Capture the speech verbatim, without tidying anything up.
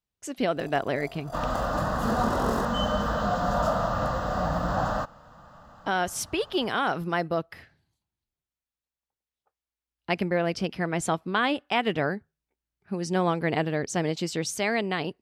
appeal, they're that Larry King. Uh, speaking of my book, I Can Barely Take Care of Myself, my editor, who is no longer an editor at Simon and Schuster, Sarah Knight,